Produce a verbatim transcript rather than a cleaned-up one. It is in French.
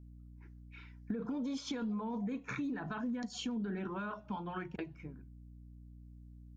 Le conditionnement décrit la variation de l'erreur pendant le calcul.